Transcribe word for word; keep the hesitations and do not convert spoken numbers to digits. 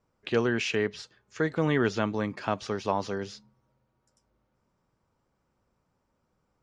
Circular shapes, frequently resembling cups or saucers.